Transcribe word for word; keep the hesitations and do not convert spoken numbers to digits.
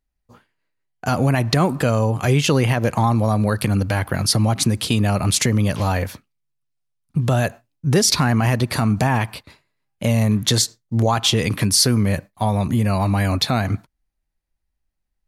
Uh, when I don't go, I usually have it on while I'm working in the background. So I'm watching the keynote, I'm streaming it live. But this time I had to come back and just watch it and consume it all on, you know, on my own time.